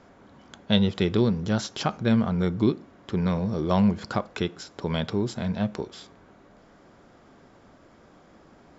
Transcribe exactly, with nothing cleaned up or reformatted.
and if they don't just chuck them under good to know along with cupcakes tomatoes and apples